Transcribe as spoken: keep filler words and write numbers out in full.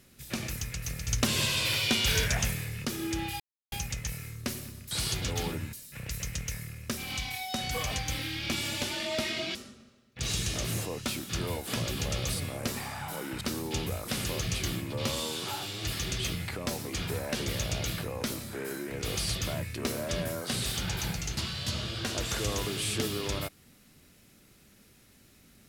Sugar when I